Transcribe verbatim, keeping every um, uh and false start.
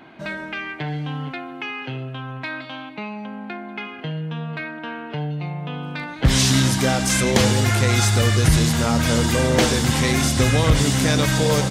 Got sword in case, though this is not her lord, in case the one who can afford